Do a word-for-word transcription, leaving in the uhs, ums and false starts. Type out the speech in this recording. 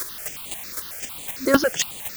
Deus